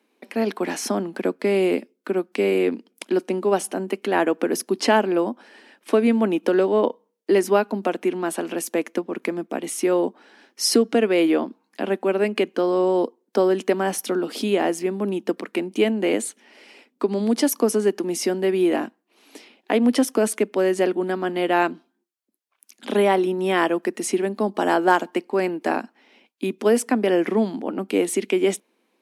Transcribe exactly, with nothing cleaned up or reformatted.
chakra del corazón. Creo que, creo que lo tengo bastante claro, pero escucharlo fue bien bonito. Luego les voy a compartir más al respecto porque me pareció súper bello. Recuerden que todo, todo el tema de astrología es bien bonito porque entiendes como muchas cosas de tu misión de vida. Hay muchas cosas que puedes de alguna manera realinear o que te sirven como para darte cuenta y puedes cambiar el rumbo. No quiere decir que ya